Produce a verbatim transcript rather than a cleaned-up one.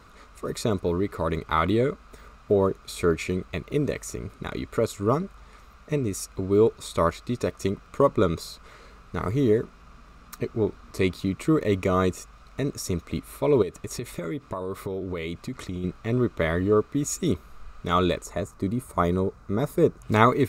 For example, recording audio or searching and indexing. Now you press run and this will start detecting problems. Now here it will take you through a guide and simply follow it. It's a very powerful way to clean and repair your P C. Now let's head to the final method. Now if